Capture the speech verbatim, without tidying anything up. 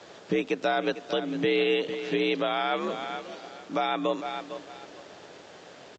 في كتاب الطب في باب باب